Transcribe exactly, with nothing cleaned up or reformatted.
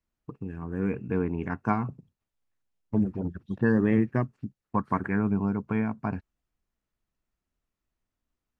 Oportunidad de, de venir acá como consecuencia de beca por parte de la Unión Europea para